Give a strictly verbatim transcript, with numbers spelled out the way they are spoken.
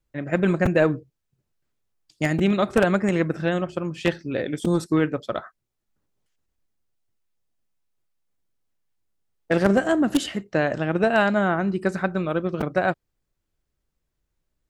يعني بحب المكان ده قوي. يعني دي من اكتر الاماكن اللي بتخليني اروح شرم الشيخ، ل- لسوهو سكوير ده بصراحه. الغردقه ما فيش حته، الغردقه انا عندي كذا حد من قرايبي في الغردقه.